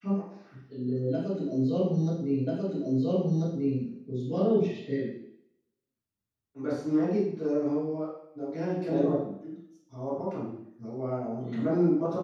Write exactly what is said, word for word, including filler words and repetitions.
طبعًا. اللي لفت الأنظار هم اتنين، لفت الأنظار هم اتنين، كزبرة وششتاوي. بس ماجد هو لو جينا نتكلم عن، أيوه. هو البطل، هو يعني إمم. كمان بطل